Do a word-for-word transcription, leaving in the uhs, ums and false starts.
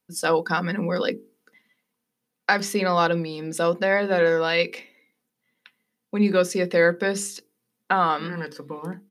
so common, and we're like, I've seen a lot of memes out there that are like, when you go see a therapist, um, and it's a bar.